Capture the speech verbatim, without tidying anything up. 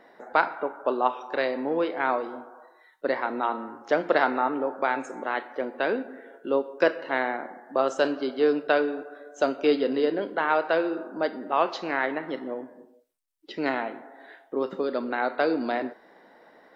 ปะตุกปลอกเกรมวยเอาบริหารนอนจังบริหารนอนโลกบานสำราญจังตื้อโลกเกิดหาเบอร์สันจียืงตื้อสังเกตอย่างนี้นึกดาวตื้อมันđóช่างไงนะnhiệt nhungช่างไงรู้thôi đầm nàoตื้อแมน